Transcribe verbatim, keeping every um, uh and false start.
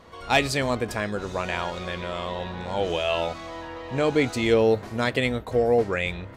I just didn't want the timer to run out, and then, um, oh well. No big deal. Not getting a coral ring.